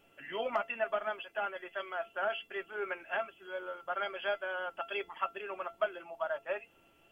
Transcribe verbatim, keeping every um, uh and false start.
اليوم عطينا البرنامج نتاعنا اللي ثم ستاج بريفو من امس. البرنامج هذا تقريبا محضرينه من قبل المباراه هذه،